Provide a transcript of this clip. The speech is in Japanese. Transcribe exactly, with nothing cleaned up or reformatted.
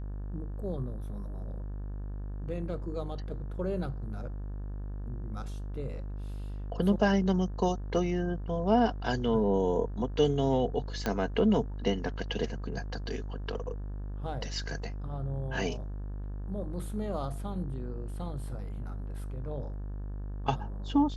向こうのその連絡が全く取れなくなりまして、このそ、場合の向こうというのは、あはい、の、元の奥様との連絡が取れなくなったということはい、ですかね。あはい。のもう娘はさんじゅうさんさいなんですけど、ああ、のそう